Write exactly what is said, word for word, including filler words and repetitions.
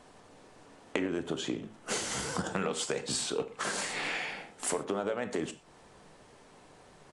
E gli ho detto sì, lo stesso. Fortunatamente il